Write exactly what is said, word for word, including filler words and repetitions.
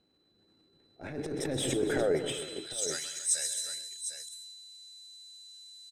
I had to test your courage.